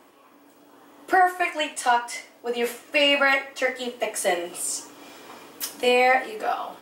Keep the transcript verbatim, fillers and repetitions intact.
perfectly tucked with your favorite turkey fixins. There you go.